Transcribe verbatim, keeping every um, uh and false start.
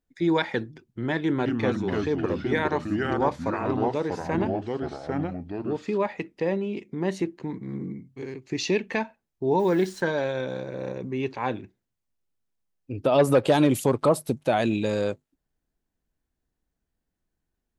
في واحد مالي في مركزه مركزه خبرة خبرة بيعرف بيعرف يوفر على مدار يوفر على السنة، مدار السنة، وفي واحد تاني ماسك م- في شركة وهو لسه بيتعلم. انت قصدك يعني الفوركاست بتاع ال